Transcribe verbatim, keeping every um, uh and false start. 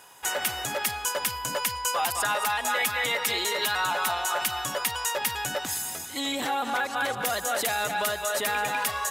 पासवान के जिला यहाँ के बच्चा बच्चा